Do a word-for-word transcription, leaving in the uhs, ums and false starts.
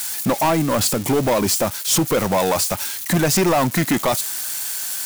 No ainoasta globaalista supervallasta. Kyllä sillä on kyky katsoa.